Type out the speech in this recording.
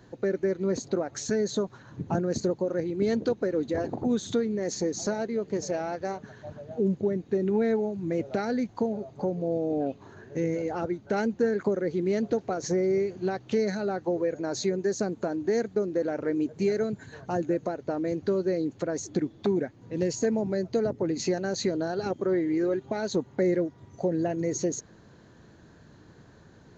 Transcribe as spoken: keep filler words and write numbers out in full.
perder nuestro acceso a nuestro corregimiento, pero ya es justo y necesario que se haga un puente nuevo, metálico. Como eh, habitante del corregimiento pasé la queja a la Gobernación de Santander, donde la remitieron al Departamento de Infraestructura. En este momento la Policía Nacional ha prohibido el paso, pero con la necesidad